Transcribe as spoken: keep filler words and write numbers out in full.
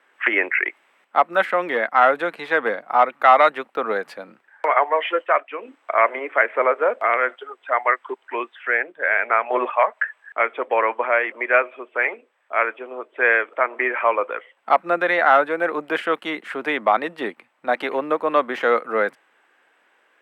Free entry. আপনার সঙ্গে আয়োজক হিসেবে আর কারা যুক্ত রয়েছেন? আমরা আসলে চারজন, আমি ফাইসাল আজাদ, আর একজন হচ্ছে আমার খুব ক্লোজ ফ্রেন্ড নামুল হক, আর হচ্ছে বড় ভাই মিরাজ হোসেন, আর একজন হচ্ছে তানবীর হাওলাদার। আপনাদের এই আয়োজনের উদ্দেশ্য কি শুধুই বাণিজ্যিক নাকি অন্য কোনো বিষয় রয়েছে?